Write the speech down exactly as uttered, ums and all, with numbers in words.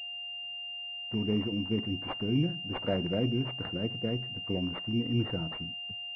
Door deze ontwikkeling te steunen, bestrijden wij dus tegelijkertijd de clandestiene immigratie.